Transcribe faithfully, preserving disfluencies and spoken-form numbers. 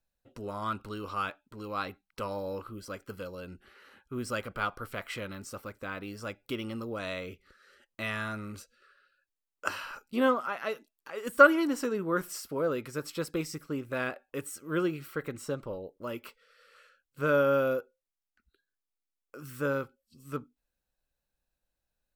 blonde, blue hot, blue-eyed doll who's like the villain, who's like about perfection and stuff like that. He's like getting in the way, and you know, I, I, I it's not even necessarily worth spoiling because it's just basically that it's really freaking simple. Like the the the